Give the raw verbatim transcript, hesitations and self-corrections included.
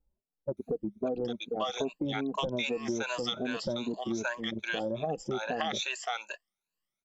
Tabii tabii. Barın, tabii, barın yani, yani, kodlarını sen hazırlıyorsun, onu sen, onu sen götürüyorsun. Onu sen götürüyorsun. Her şey, her şey sende.